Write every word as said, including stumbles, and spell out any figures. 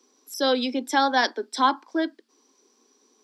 So you could tell that the top clip